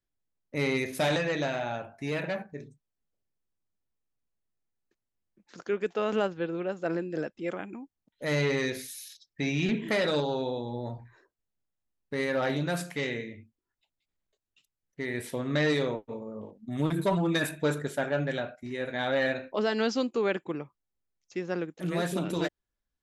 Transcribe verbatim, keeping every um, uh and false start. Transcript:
Eh, sale de la tierra. del- Pues creo que todas las verduras salen de la tierra, ¿no? eh, sí, pero, pero hay unas que, que son medio muy comunes, pues, que salgan de la tierra. A ver, O sea, no es un tubérculo. Sí, es a lo que te no refieres. es No, un no. tubérculo.